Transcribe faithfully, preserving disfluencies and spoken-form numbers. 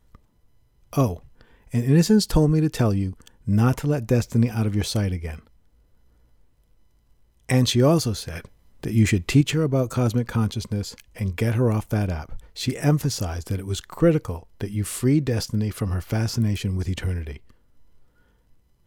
Oh, and Innocence told me to tell you not to let Destiny out of your sight again. And she also said that you should teach her about cosmic consciousness and get her off that app. She emphasized that it was critical that you free Destiny from her fascination with eternity.